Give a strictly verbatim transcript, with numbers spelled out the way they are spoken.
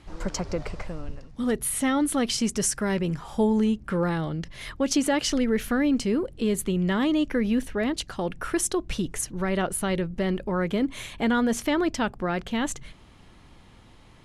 protected cocoon. Well, it sounds like she's describing holy ground. What she's actually referring to is the nine-acre youth ranch called Crystal Peaks right outside of Bend, Oregon. And on this Family Talk broadcast,